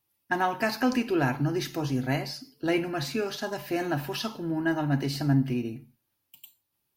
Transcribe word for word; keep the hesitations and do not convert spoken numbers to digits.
En el cas que el titular no disposi res, la inhumació s'ha de fer en la fossa comuna del mateix cementiri.